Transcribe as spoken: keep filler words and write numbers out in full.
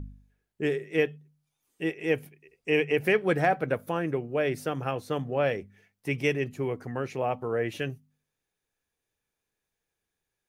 It, it if if it would happen to find a way somehow, some way to get into a commercial operation,